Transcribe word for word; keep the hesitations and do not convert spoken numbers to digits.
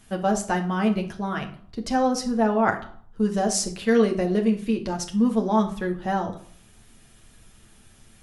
of us thy mind incline, to tell us who thou art, who thus securely thy living feet dost move along through hell.